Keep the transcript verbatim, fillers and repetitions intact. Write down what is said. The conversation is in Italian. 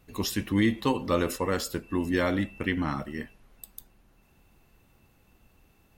È costituito dalle foreste pluviali primarie.